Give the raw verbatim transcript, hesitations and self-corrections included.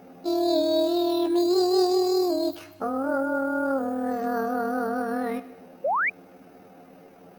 Hear me, oh Lord.